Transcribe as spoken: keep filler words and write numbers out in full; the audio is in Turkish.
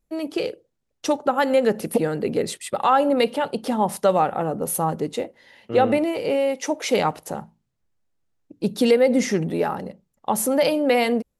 Seninki çok daha negatif yönde gelişmiş. Ve aynı mekan iki hafta var arada sadece. Ya Hmm. beni e, çok şey yaptı. İkileme düşürdü yani. Aslında en beğendiğim